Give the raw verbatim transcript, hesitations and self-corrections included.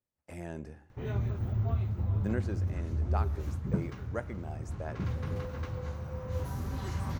And the nurses and doctors, they recognized that